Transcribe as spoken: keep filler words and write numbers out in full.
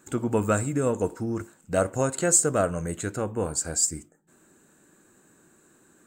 گفتگو با وحید آقاپور در پادکست برنامه کتاب باز هستید.